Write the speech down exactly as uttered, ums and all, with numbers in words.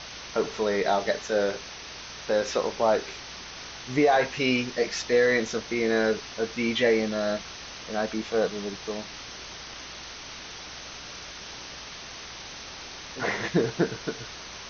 hopefully I'll get to the sort of like V I P experience of being a, a D J in a in Ibiza. That'd be really cool.